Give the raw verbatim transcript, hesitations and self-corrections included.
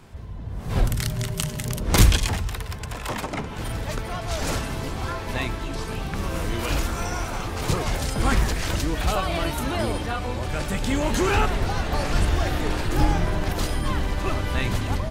Thank you. Very well. You have my will. Thank you.